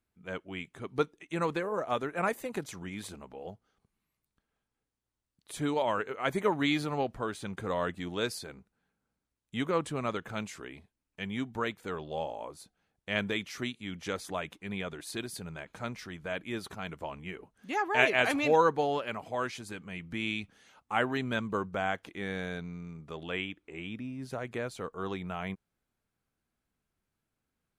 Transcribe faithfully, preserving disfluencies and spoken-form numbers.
that we could. But, you know, there are other, and I think it's reasonable to our, I think a reasonable person could argue, listen, you go to another country and you break their laws and they treat you just like any other citizen in that country, that is kind of on you. Yeah, right. As I mean, horrible and harsh as it may be, I remember back in the late eighties, I guess, or early nineties,